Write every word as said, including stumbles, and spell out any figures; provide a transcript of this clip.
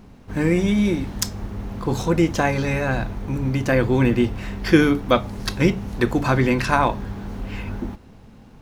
เฮ้ยกูโคตรดีใจเลยอ่ะมึงดีใจกับกูหน่อยดิคือแบบเฮ้ยเดี๋ยวกูพาไปเลี้ยงข้าว